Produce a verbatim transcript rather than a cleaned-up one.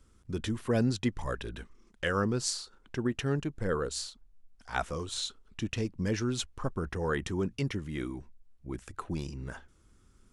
The two friends departed, Aramis to return to Paris, Athos to take measures preparatory to an interview with the Queen.